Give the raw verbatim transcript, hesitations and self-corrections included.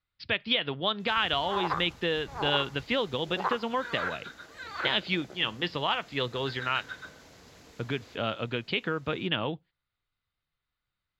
expect, yeah, the one guy to always make the, the, the field goal, but it doesn't work that way. Now, if you, you know, miss a lot of field goals, you're not a good uh, a good kicker, but, you know,